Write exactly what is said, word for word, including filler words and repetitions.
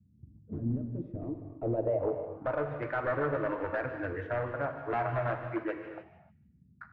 En lloc d'això, Amadeu va ratificar l'ordre del govern de dissoldre l'arma d'artilleria.